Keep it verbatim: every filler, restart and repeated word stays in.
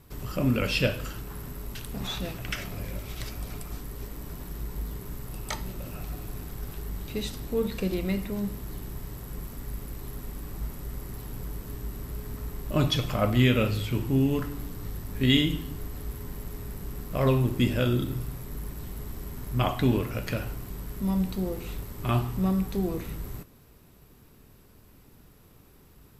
خمر العشاق. عشاق. كيفاش تقول كلماته؟ أنشق عبير الزهور في روضها المعطور هكا. ممطور. أه؟ ممطور.